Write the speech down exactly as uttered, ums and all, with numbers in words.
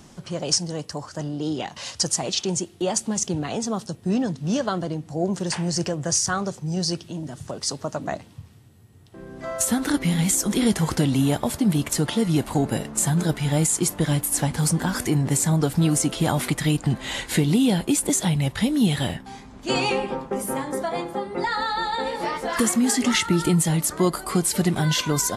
Perez und ihre Tochter Lea. Zurzeit stehen sie erstmals gemeinsam auf der Bühne und wir waren bei den Proben für das Musical The Sound of Music in der Volksoper dabei. Sandra Perez und ihre Tochter Lea auf dem Weg zur Klavierprobe. Sandra Perez ist bereits zweitausendacht in The Sound of Music hier aufgetreten. Für Lea ist es eine Premiere. Das Musical spielt in Salzburg kurz vor dem Anschluss